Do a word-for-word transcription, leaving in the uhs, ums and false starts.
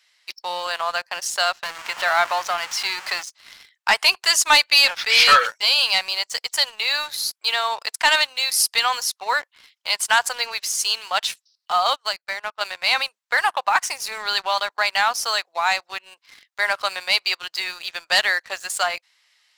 people and all that kind of stuff and get their eyeballs on it too, because I think this might be a big sure. thing. I mean, it's it's a new, you know, it's kind of a new spin on the sport, and it's not something we've seen much of, like bare knuckle M M A. I mean, bare knuckle boxing is doing really well right now, so like, why wouldn't bare knuckle M M A be able to do even better? Because it's like,